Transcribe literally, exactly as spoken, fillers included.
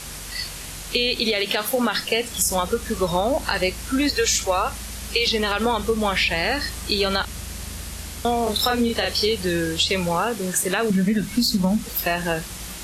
Et il y a les Carrefour Market qui sont un peu plus grands, avec plus de choix et généralement un peu moins cher. Et il y en a en trois minutes à pied de chez moi, donc c'est là où je vais le plus souvent pour faire